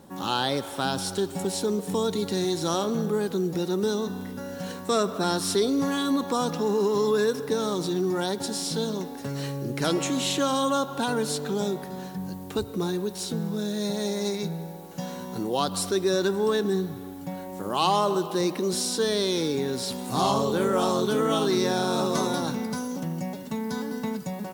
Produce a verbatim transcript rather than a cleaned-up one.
I fasted for some forty days on bread and bitter milk, for passing round the bottle with girls in rags of silk, in country shawl or Paris cloak, I'd put my wits away. And what's the good of women, for all that they can say is Falder, alder, olio.